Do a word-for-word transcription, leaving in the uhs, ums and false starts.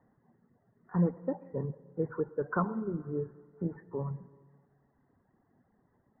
An exception is with the commonly used teaspoon.